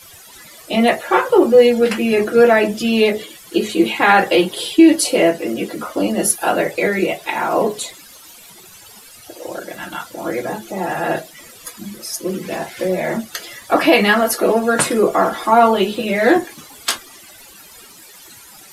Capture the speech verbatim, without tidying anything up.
And it probably would be a good idea if you had a Q-tip and you could clean this other area out. But we're going to not worry about that. Just leave that there. Okay, now let's go over to our holly here.